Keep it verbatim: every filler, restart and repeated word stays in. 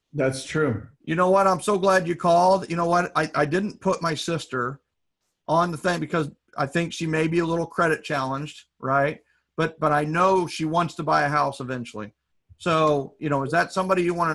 That's true. You know what? I'm so glad you called. You know what? I, I didn't put my sister on the thing because I think she may be a little credit challenged, right? But but I know she wants to buy a house eventually. So, you know, is that somebody you want